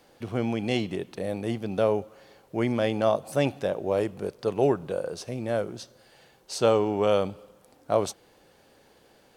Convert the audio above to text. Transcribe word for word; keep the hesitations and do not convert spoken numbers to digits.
when we need it. And even though we may not think that way, but the Lord does. He knows. So um, I was